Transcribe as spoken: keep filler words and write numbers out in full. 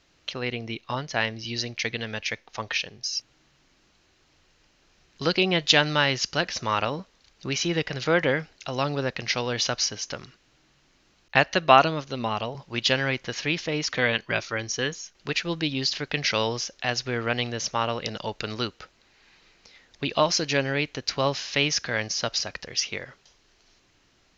calculating the on-times using trigonometric functions. Looking at Jianmai's Plex model, we see the converter along with a controller subsystem. At the bottom of the model, we generate the three-phase current references, which will be used for controls as we're running this model in open loop. We also generate the twelve phase current subsectors here.